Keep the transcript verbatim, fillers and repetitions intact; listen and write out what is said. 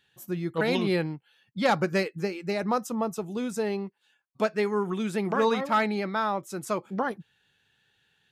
the Ukrainian. Yeah, but they, they, they had months and months of losing, but they were losing right, really right, tiny right. amounts. And so, right.